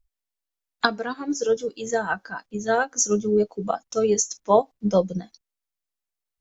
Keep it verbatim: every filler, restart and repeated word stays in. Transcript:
Abraham zrodził Izaaka, Izaak zrodził Jakuba, to jest po dobne.